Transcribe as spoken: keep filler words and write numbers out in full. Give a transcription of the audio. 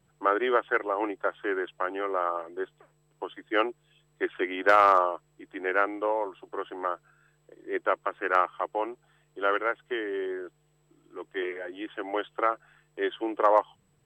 Madrid va a ser la única sede española de esta exposición que seguirá itinerando. Su próxima etapa será Japón, y la verdad es que lo que allí se muestra es un trabajo